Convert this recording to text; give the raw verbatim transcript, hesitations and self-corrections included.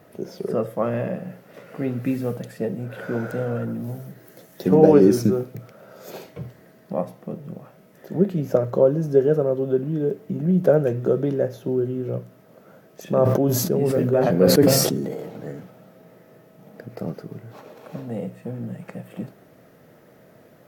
Det så. Så får jeg Greenpeace och taxiani que eu tenho animal. Tourisme. Nossa, pas de droit. Tu vois qu'il s'en calisse de reste en entour de lui, là. Et lui, il est en train de gober la souris, genre. Il se met en position, là. C'est ça qu'il se lève, man. Comme tantôt, là. Comme dans les films avec la flûte.